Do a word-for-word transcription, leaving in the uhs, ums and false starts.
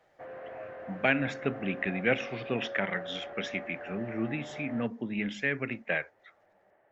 Van establir que diversos dels càrrecs específics del judici no podien ser veritat.